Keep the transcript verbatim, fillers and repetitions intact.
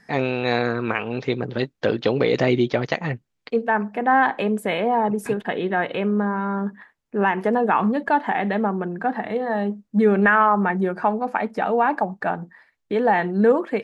Ăn à, mặn thì mình phải tự chuẩn bị ở đây đi cho chắc ăn. Yên tâm, cái đó em sẽ à, đi siêu thị rồi em à, làm cho nó gọn nhất có thể để mà mình có thể à, vừa no mà vừa không có phải chở quá cồng kềnh. Chỉ là nước thì